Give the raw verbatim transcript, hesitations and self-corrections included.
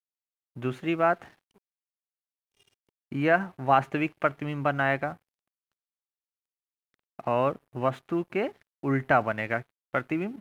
दूसरी बात, यह वास्तविक प्रतिबिंब बनाएगा और वस्तु के उल्टा बनेगा। प्रतिबिंब